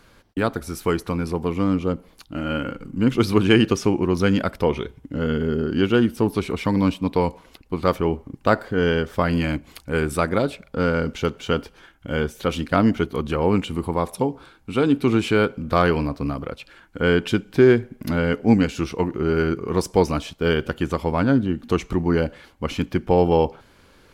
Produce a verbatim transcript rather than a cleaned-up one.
Ja tak ze swojej strony zauważyłem, że większość złodziei to są urodzeni aktorzy. Jeżeli chcą coś osiągnąć, no to potrafią tak fajnie zagrać przed, przed strażnikami, przed oddziałowym czy wychowawcą, że niektórzy się dają na to nabrać. Czy ty umiesz już rozpoznać te, takie zachowania, gdzie ktoś próbuje właśnie typowo